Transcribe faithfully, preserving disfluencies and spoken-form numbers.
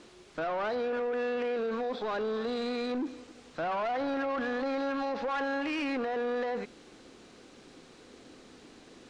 فويل للمصلين فويل للمصلين الذين